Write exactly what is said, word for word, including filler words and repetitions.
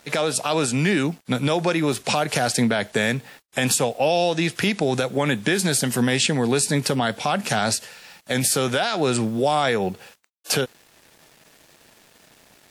Like I was, I was new. Nobody was podcasting back then. And so all these people that wanted business information were listening to my podcast. And so that was wild to